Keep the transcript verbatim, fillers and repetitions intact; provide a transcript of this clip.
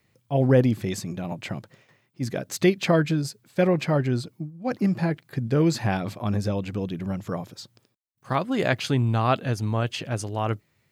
already facing Donald Trump. He's got state charges, federal charges. What impact could those have on his eligibility to run for office? Probably actually not as much as a lot of